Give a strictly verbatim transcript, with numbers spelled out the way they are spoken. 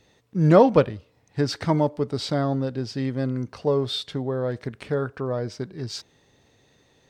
Nobody has come up with a sound that is even close to where I could characterize it as